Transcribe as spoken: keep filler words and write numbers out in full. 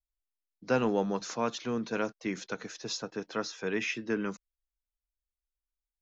Dan huwa mod faċli u interattiv ta' kif tista' titrasferixxi din l-informazzjoni.